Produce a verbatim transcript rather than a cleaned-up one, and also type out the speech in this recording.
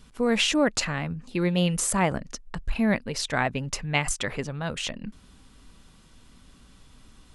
For a short time, he remained silent, apparently striving to master his emotion.